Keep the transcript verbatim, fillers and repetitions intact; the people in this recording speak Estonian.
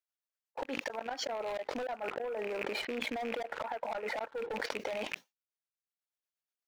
Huvitav on asjaolu, et mõlemal poolel jõudis viis mängijat kahekohalise arvupunktideni.